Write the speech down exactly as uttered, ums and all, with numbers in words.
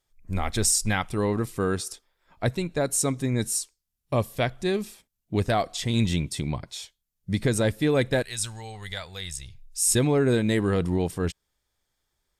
not just snap throw over to first. I think that's something that's effective without changing too much, because I feel like that is a rule we got lazy. Similar to the neighborhood rule for